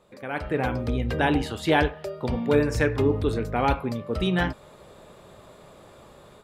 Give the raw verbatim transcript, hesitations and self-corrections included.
de carácter ambiental y social, como pueden ser productos del tabaco y nicotina.